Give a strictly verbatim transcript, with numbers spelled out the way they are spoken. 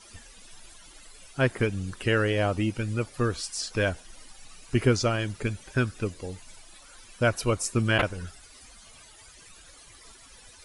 I couldn't carry out even the first step, because I am contemptible. That's what's the matter.